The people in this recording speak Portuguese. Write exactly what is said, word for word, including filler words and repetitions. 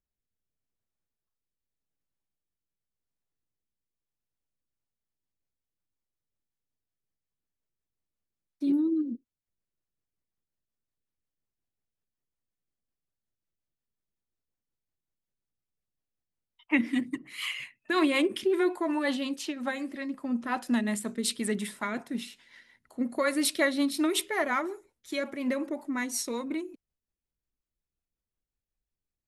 Sim. Não, e é incrível como a gente vai entrando em contato, né, nessa pesquisa de fatos com coisas que a gente não esperava, que ia aprender um pouco mais sobre.